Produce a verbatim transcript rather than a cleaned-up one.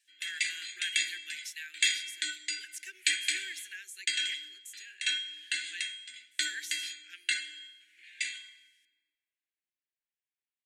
riding their bikes now, and she's like, let's come fix yours. And I was like, yeah, let's do it. But first, I'm